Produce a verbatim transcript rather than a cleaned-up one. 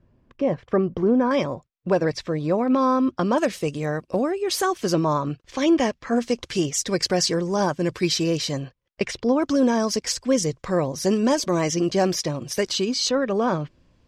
gift from Blue Nile. Whether it's for your mom, a mother figure, or yourself as a mom, find that perfect piece to express your love and appreciation. Explore Blue Nile's exquisite pearls and mesmerizing gemstones that she's sure to love.